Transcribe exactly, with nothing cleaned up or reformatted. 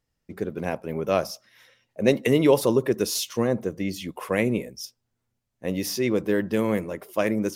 it could have been happening with us. And then, and then you also look at the strength of these Ukrainians, and you see what they're doing, like fighting this